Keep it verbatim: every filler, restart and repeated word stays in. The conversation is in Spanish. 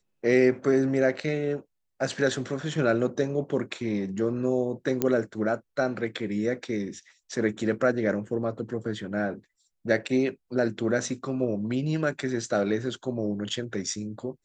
Eh, pues mira que aspiración profesional no tengo porque yo no tengo la altura tan requerida que es- se requiere para llegar a un formato profesional, ya que la altura así como mínima que se establece es como uno ochenta y cinco.